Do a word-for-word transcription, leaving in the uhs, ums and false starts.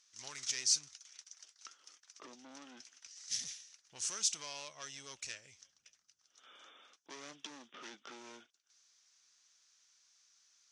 Good morning, Jason. Good morning. Well, first of all, are you okay? Well, I'm doing pretty good.